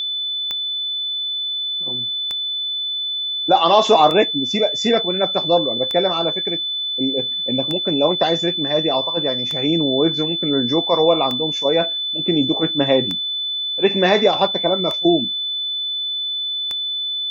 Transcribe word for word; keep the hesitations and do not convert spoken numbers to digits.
لا انا اقصد على الريتم، سيبك سيبك من انك تحضر له، انا بتكلم على فكره ال... انك ممكن لو انت عايز رتم هادي، اعتقد يعني شاهين وويجز ممكن الجوكر هو اللي عندهم شويه ممكن يدوك رتم هادي، رتم هادي او حتى كلام مفهوم.